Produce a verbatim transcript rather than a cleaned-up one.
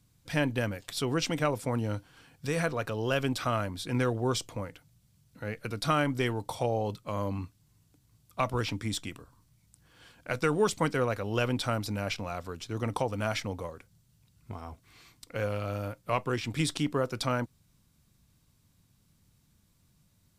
pandemic. So Richmond, California, they had like eleven times in their worst point, right? At the time, they were called um, Operation Peacekeeper. At their worst point, they were like eleven times the national average. They were going to call the National Guard. Wow. Uh, Operation Peacekeeper at the time.